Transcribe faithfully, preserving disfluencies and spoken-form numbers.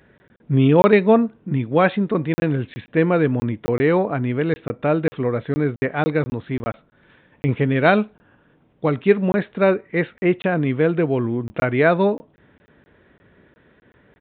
Ni Oregon ni Washington tienen el sistema de monitoreo a nivel estatal de floraciones de algas nocivas. En general, cualquier muestra es hecha a nivel de voluntariado